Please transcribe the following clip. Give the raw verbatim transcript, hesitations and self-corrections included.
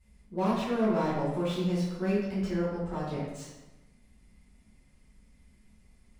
Watch her arrival, for she has great and terrible projects.